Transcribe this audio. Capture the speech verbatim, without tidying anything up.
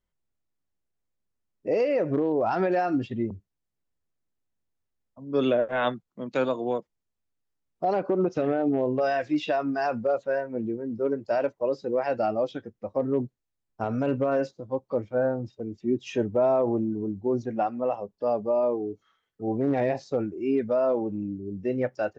ايه يا برو، عامل ايه يا عم شيرين؟ الحمد لله يا عم، انت ايه الاخبار؟ انا كله تمام والله. يعني فيش يا عم، قاعد بقى فاهم اليومين دول، انت عارف خلاص الواحد على وشك التخرج. عمال بقى لسه افكر فاهم في الفيوتشر بقى وال- والجولز اللي عمال احطها بقى و... ومين هيحصل ايه بقى وال... والدنيا بتاعت